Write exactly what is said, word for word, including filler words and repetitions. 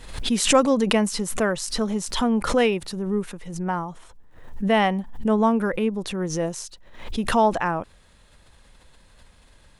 He struggled against his thirst till his tongue clave to the roof of his mouth. Then, no longer able to resist, he called out,